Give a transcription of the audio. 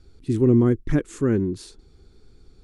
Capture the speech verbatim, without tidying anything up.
She's one of my pet friends.